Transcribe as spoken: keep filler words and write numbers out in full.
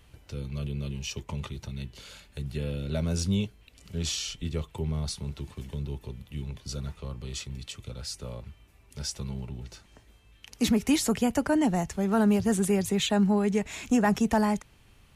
nagyon-nagyon sok, konkrétan egy, egy lemeznyi, és így akkor már azt mondtuk, hogy gondolkodjunk zenekarba, és indítsuk el ezt a, ezt a No Rule-t. És még ti is szokjátok a nevet? Vagy valamiért ez az érzésem, hogy nyilván kitalált